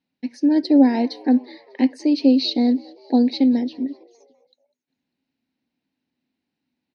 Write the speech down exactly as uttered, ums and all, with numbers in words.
Maxima derived from excitation function measurements.